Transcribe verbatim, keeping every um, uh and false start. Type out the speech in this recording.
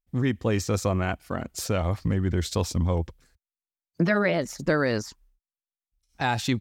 replace us on that front. So maybe there's still some hope. There is. There is. Ash, you